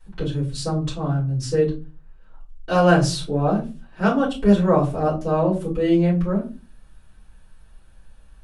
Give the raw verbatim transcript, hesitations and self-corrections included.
looked at her for some time, and said, "Alas, wife, how much better off art thou for being emperor?"